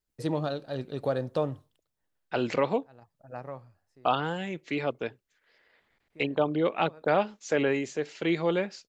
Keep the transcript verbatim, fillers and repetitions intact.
Decimos al, al- el cuarentón, ¿Al rojo? a la, a la roja, sí. Ay, fíjate. En Tiene cambio, dos, acá se le dice frijoles